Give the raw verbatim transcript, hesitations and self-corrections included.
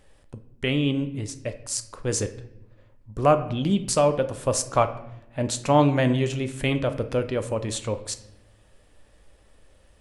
The pain is exquisite. Blood leaps out at the first cut, and strong men usually faint after thirty or forty strokes.